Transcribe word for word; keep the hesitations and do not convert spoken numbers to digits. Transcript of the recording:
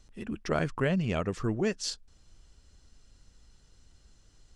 It would drive Granny out of her wits.